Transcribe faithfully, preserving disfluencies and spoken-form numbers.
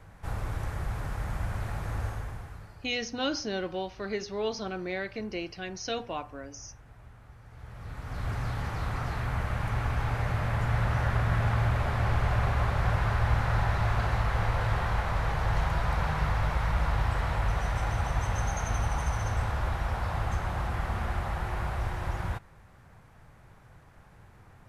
He is most notable for his roles on American daytime soap operas.